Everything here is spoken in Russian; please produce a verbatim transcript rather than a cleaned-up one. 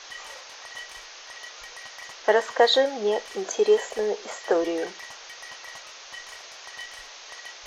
Расскажи мне интересную историю.